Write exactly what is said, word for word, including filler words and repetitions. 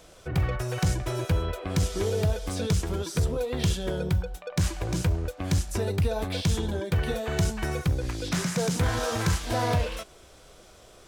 Reactive persuasion, take action again. She said, no, like